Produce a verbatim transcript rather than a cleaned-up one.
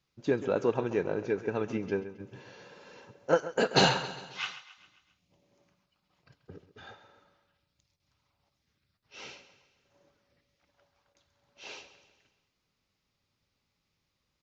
卷子来做他们简单的卷子，跟他们竞争。